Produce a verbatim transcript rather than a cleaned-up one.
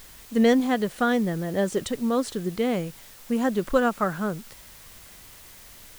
The men had to find them, and as it took most of the day, we had to put off our hunt.